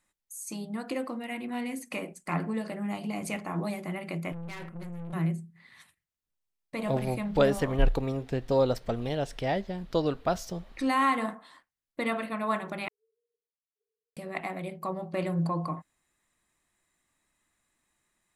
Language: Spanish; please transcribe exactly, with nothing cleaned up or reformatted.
Si no quiero comer animales, que calculo que en una isla desierta voy a tener que terminar comiendo animales, pero por O puedes terminar ejemplo, comiéndote todas las palmeras que haya, todo el pasto. claro, pero por ejemplo, bueno, ponía que ver, a ver cómo pelo un coco.